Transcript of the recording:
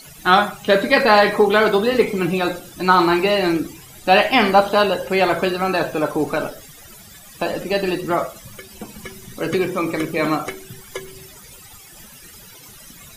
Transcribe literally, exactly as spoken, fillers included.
Ja, jag tycker att det här är coolare och då blir det liksom en helt en annan grej. Det här är enda stället på hela skivan där jag spelar korskälla. Jag tycker att det är lite bra. Och jag tycker det funkar med temat.